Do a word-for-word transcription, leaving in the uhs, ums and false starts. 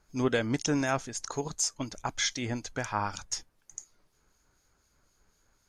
Nur der Mittelnerv ist kurz und abstehend behaart.